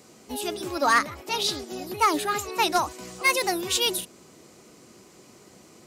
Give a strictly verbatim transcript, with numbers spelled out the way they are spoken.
的确并不短，但是一旦刷新被动，那就等于是